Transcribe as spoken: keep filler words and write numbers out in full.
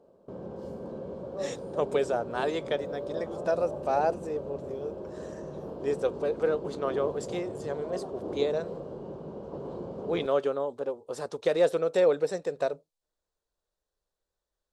No, pues a nadie, Karina. ¿A quién le gusta rasparse? Por Dios. Listo, pues, pero, uy, no, yo, es que si a mí me escupieran. Uy, no, yo no, pero, o sea, ¿tú qué harías? ¿Tú no te vuelves a intentar?